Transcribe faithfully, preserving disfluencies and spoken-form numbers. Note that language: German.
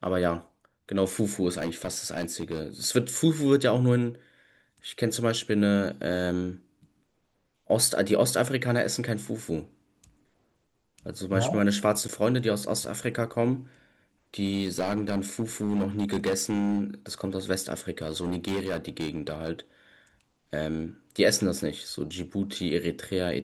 Aber ja, genau, Fufu ist eigentlich fast das Einzige. Es wird, Fufu wird ja auch nur in, ich kenne zum Beispiel eine, ähm, Ost, die Ostafrikaner essen kein Fufu. Also zum Beispiel Ja? meine schwarzen Freunde, die aus Ostafrika kommen, die sagen dann Fufu noch nie gegessen. Das kommt aus Westafrika, so Nigeria, die Gegend da halt. Ähm, die essen das nicht. So Djibouti, Eritrea,